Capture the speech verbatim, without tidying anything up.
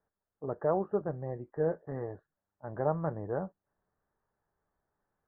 La causa d'Amèrica és, en gran manera